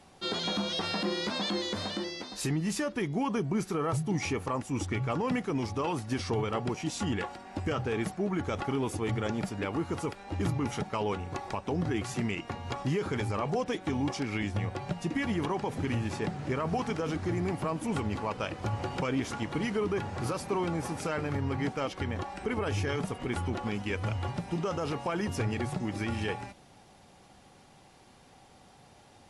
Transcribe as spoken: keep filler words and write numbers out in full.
В семидесятые годы быстро растущая французская экономика нуждалась в дешевой рабочей силе. Пятая республика открыла свои границы для выходцев из бывших колоний, потом для их семей. Ехали за работой и лучшей жизнью. Теперь Европа в кризисе, и работы даже коренным французам не хватает. Парижские пригороды, застроенные социальными многоэтажками, превращаются в преступные гетто. Туда даже полиция не рискует заезжать.